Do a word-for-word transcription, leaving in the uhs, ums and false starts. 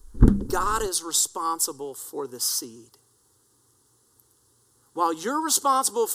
God is responsible for the seed. While you're responsible